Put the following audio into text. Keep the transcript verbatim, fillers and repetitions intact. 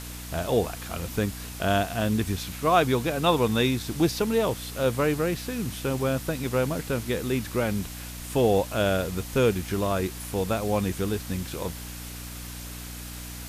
uh, all that kind of thing. Uh, and if you subscribe, you'll get another one of these with somebody else uh, very, very soon. So uh, thank you very much. Don't forget Leeds Grand for uh, the third of July for that one, if you're listening sort of